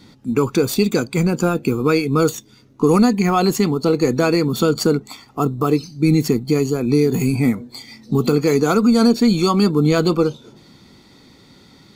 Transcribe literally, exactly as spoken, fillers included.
Doctor Asir का कहना था कि वबाई मर्ज कोरोना के हवाले से मुतल्लिका इदारे मुसलसल और बारीकबीनी से जायजा ले रहे हैं। मुतल्लिका इदारों की जानिब से यौम बुनियादों पर